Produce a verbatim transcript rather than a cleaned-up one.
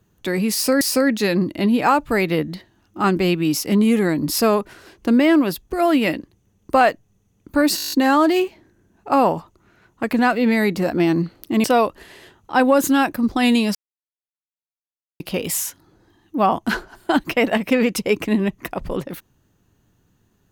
He's sur- surgeon, and he operated on babies in utero. So the man was brilliant. But personality? Oh, I could not be married to that man. And so I was not complaining as a case. Well, okay, that could be taken in a couple different